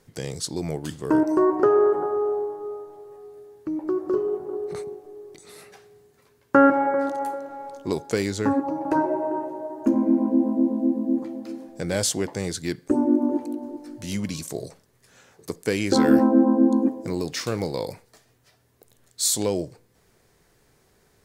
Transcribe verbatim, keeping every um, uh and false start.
things, a little more reverb. A little phaser. And that's where things get beautiful. The phaser and a little tremolo. Slow.